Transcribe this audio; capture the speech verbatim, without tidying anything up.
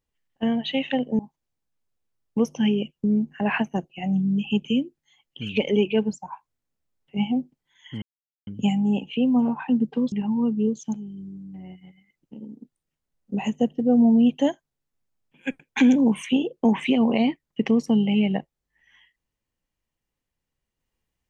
انا شايفة إن- بص، هي م- على حسب يعني من ناحيتين. مم. الإج- الإجابة صح. فاهم؟ مم. يعني في مراحل بتوصل اللي هو بيوصل، آه، بحسها بتبقى مميتة. وفي وفي أوقات بتوصل اللي هي لأ.